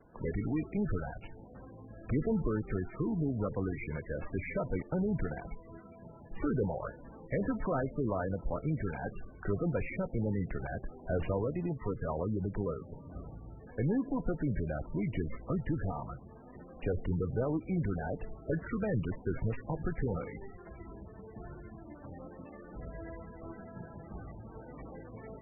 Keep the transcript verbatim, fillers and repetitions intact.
Maybe with internet. Giving birth to a true new revolution against the shopping on internet. Furthermore, enterprise relying upon internet, driven by shopping on internet, has already been prevailing in the globe. A new group of internet regions are to come. Just in the very internet are tremendous business opportunities.